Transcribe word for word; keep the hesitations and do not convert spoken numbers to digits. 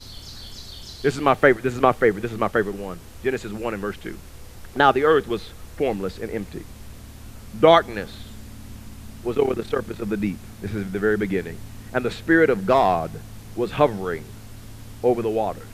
This is my favorite. This is my favorite. This is my favorite one. Genesis one and verse two. Now the earth was formless and empty. Darkness was over the surface of the deep. This is the very beginning. And the Spirit of God was hovering over the waters.